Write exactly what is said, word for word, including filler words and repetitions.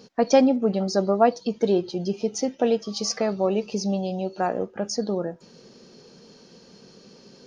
Хотя не будем забывать и третью — дефицит политической воли к изменению правил процедуры.